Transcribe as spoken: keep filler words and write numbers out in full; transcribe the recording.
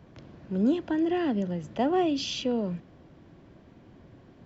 мне понравилось давай еще